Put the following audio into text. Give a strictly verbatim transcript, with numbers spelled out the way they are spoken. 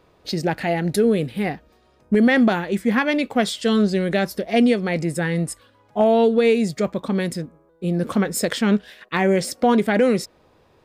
she's like I am doing here. Remember, if you have any questions in regards to any of my designs, always drop a comment in the comment section. I respond. If I don't respond,